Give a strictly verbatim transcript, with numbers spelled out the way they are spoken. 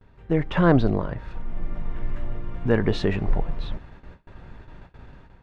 There are times in life that are decision points.